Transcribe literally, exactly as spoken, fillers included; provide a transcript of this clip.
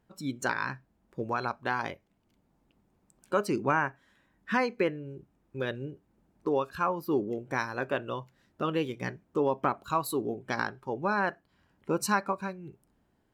จีนจ๋าผมว่ารับได้ก็ถือว่าให้เป็นเหมือนตัวเข้าสู่วงการแล้วกันเนาะต้องเรียกอย่างนั้นตัวปรับเข้าสู่วงการผมว่ารสชาติค่อนข้าง